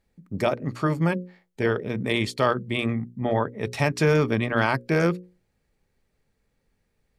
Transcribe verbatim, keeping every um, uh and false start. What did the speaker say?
gut improvement. They're, they start being more attentive and interactive.